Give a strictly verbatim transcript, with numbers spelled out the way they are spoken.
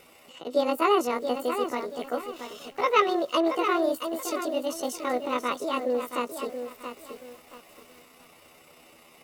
Wiele zależy od decyzji polityków. Program emitowany jest z siedzieby Wyższej Szkoły Prawa i Administracji.